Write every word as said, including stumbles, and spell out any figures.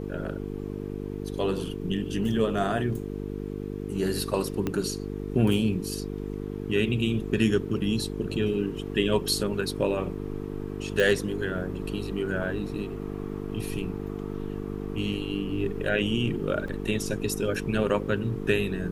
uh, escolas de milionário e as escolas públicas ruins. E aí ninguém briga por isso, porque tem a opção da escola de dez mil reais, de quinze mil reais, e, enfim. E aí tem essa questão, eu acho que na Europa não tem, né?